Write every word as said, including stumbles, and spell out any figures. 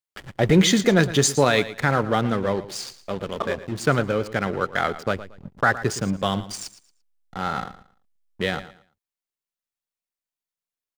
I think she's gonna just like kind of run the ropes a little bit, do some of those kind of workouts, like practice some bumps. Uh, yeah.